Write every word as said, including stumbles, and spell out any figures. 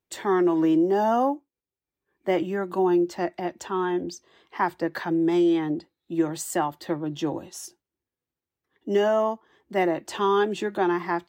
internally know that you're going to, at times, have to command yourself to rejoice. Know that at times you're going to have